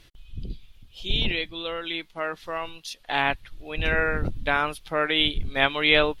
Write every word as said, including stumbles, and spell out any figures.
He regularly performed at Winter Dance Party, Memorial